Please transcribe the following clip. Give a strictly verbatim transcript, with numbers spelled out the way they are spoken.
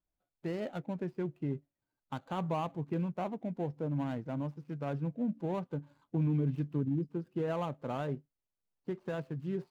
até acontecer o quê? Acabar, porque não estava comportando mais. A nossa cidade não comporta o número de turistas que ela atrai. O que, que você acha disso?